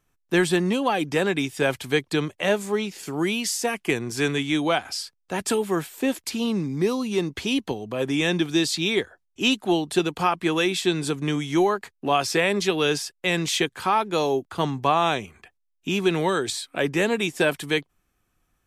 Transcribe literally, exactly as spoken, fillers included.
There's a new identity theft victim every three seconds in the U S That's over fifteen million people by the end of this year, equal to the populations of New York, Los Angeles, and Chicago combined. Even worse, identity theft victims